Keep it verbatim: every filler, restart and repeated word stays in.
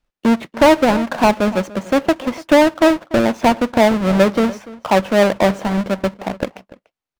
Each program covers a specific historical, philosophical, religious, cultural, or scientific topic.